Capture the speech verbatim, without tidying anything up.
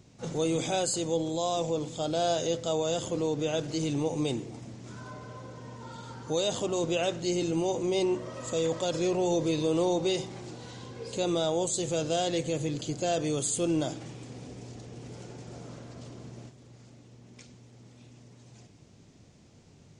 ويحاسب الله الخلائق ويخلو بعبده المؤمن ويخلو بعبده المؤمن فيقرره بذنوبه كما وصف ذلك في الكتاب والسنة.